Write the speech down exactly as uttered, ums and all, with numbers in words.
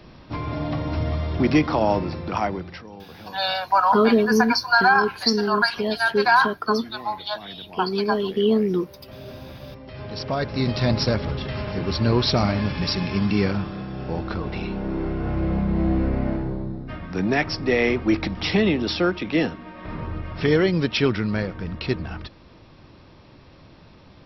We did call the Highway Patrol. Gaur egun, egoitza nagusia zuentzako lanera hirian du. Despite the intense effort, there was no sign of missing India or Cody. The next day, we continued the search again. Fearing the children may have been kidnapped,